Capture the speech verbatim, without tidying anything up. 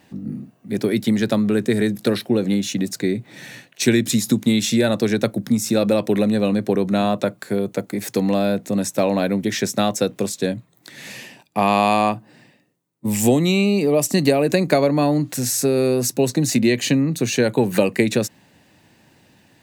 Je to i tím, že tam byly ty hry trošku levnější vždycky, čili přístupnější a na to, že ta kupní síla byla podle mě velmi podobná, tak, tak i v tomhle to nestálo najednou těch šestnáct set prostě. A oni vlastně dělali ten cover mount s, s polským C D Action, což je jako velký čas.